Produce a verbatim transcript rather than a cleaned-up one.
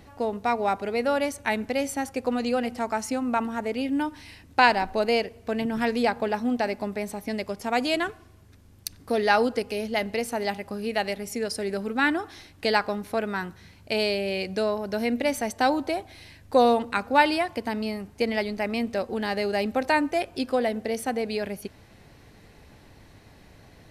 con pago a proveedores, a empresas, que, como digo, en esta ocasión vamos a adherirnos para poder ponernos al día con la Junta de Compensación de Costa Ballena, con la U T E, que es la empresa de la recogida de residuos sólidos urbanos, que la conforman eh, dos, dos empresas, esta U T E, con Aqualia, que también tiene el Ayuntamiento una deuda importante, y con la empresa de biorreciclaje.